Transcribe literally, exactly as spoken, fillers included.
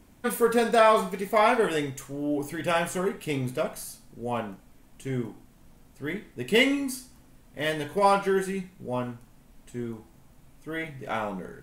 For ten thousand fifty-five, everything tw three times, sorry. Kings, Ducks. One, two, three. The Kings. And the quad jersey. One, two, three. The Islanders.